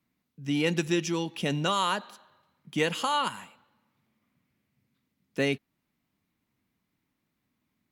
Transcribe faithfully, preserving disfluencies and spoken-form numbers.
the individual cannot get high. They